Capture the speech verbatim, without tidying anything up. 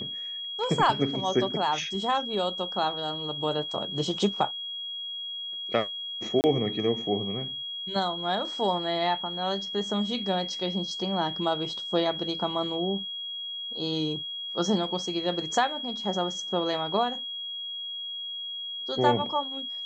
Tu sabe como Não sei. autoclave. Tu já viu autoclave lá no laboratório. Deixa eu te falar. Ah, o forno, aquilo é o forno, né? Não, não é o forno, é a panela de pressão gigante que a gente tem lá, que uma vez tu foi abrir com a Manu e vocês não conseguiram abrir. Sabe como que a gente resolve esse problema agora? Tu tava Como? com, mu-